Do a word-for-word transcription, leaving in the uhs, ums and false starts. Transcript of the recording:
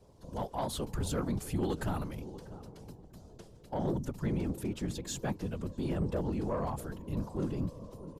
while also preserving fuel economy. All of the premium features expected of a B M W are offered, including